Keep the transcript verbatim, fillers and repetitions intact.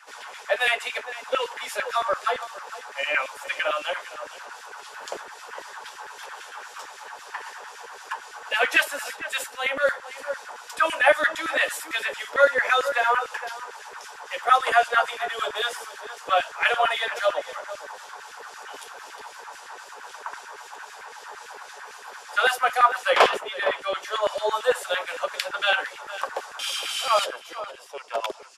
And then I take a little piece of copper pipe and I'll stick it on there. Now, just as a disclaimer, don't ever do this, because if you burn your house down, it probably has nothing to do with this, but I don't want to get in trouble for it. So that's my copper stick. I just need to go drill a hole in this and I can hook it to the battery. Oh, this is so dull.